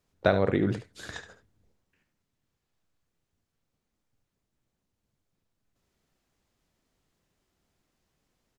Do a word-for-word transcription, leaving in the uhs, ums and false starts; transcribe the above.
tan horrible.